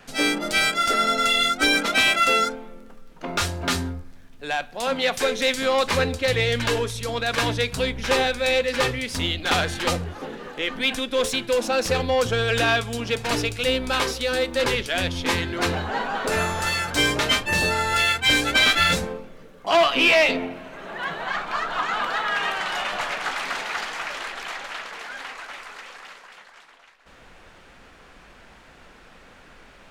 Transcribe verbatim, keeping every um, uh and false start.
La première fois que j'ai vu Antoine, quelle émotion. D'abord j'ai cru que j'avais des hallucinations. Et puis tout aussitôt, sincèrement, je l'avoue, j'ai pensé que les martiens étaient déjà chez nous. Oh yeah!